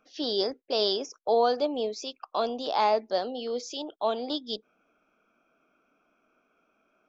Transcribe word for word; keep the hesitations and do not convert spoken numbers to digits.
Field plays all the music on the album using only guitar.